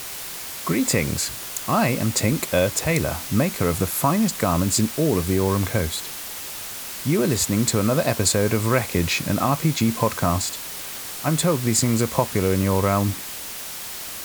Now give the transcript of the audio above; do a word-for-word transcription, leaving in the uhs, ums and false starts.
Greetings! I am Tink Ur Taylor, maker of the finest garments in all of the Aurum Coast. You are listening to another episode of Wreckage, an R P G podcast. I'm told these things are popular in your realm.